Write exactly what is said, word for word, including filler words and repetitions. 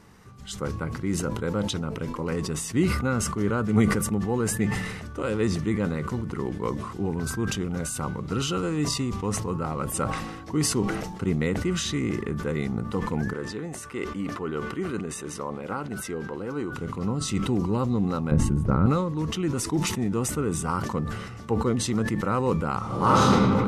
Što je ta kriza prebačena preko leđa svih nas koji radimo i kad smo bolesni, to je već briga nekog drugog. U ovom slučaju ne samo države, već i poslodavaca, koji su primetivši da im tokom građevinske i poljoprivredne sezone radnici obolevaju preko noći i to uglavnom na mjesec dana, odlučili da Skupštini dostave zakon po kojem će imati pravo da lažno